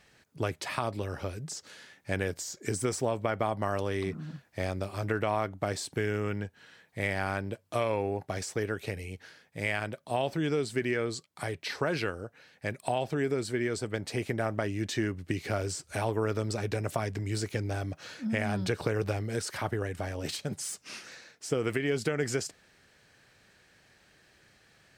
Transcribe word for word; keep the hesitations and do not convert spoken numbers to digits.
like toddlerhoods. And it's Is This Love by Bob Marley, mm-hmm. and The Underdog by Spoon, and Oh by Sleater-Kinney. And all three of those videos I treasure, and all three of those videos have been taken down by YouTube because algorithms identified the music in them mm. and declared them as copyright violations. So the videos don't exist.